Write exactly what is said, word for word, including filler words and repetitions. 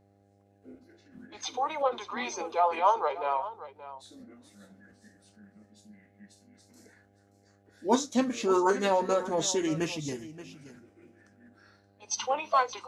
It's forty-one degrees in Dalian right now. What's the temperature right now in Mexico City, Michigan? It's twenty-five degrees.